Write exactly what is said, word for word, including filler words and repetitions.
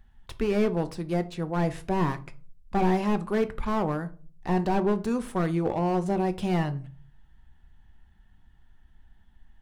to be able to get your wife back, but I have great power, and I will do for you all that I can."